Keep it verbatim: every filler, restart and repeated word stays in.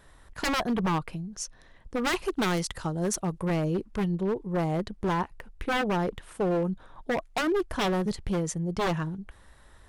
Colour and markings. The recognised colours are grey, brindle, red, black, pure white, fawn, or any colour that appears in the Deerhound.